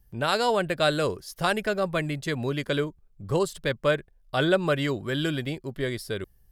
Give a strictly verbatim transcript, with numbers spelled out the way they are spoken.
నాగా వంటకాల్లో స్థానికంగా పండించే మూలికలు, ఘోస్ట్ పెప్పర్, అల్లం మరియు వెల్లుల్లిని ఉపయోగిస్తారు.